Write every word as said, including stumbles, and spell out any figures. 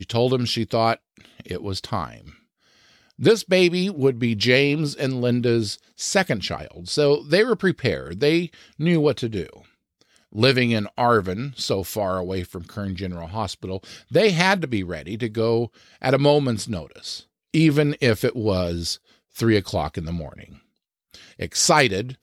She told him she thought it was time. This baby would be James and Linda's second child, so they were prepared. They knew what to do. Living in Arvin, so far away from Kern General Hospital, they had to be ready to go at a moment's notice, even if it was three o'clock in the morning. Excited,